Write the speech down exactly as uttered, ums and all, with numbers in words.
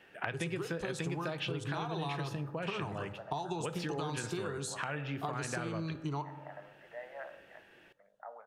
I it's think it's a, I think it's actually There's kind of an interesting of question. Turnover. Like, all those what's people your downstairs? How did you find same, out about the? You know,